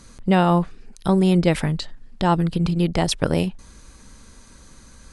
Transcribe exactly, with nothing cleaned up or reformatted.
No, only indifferent, Dobbin continued desperately.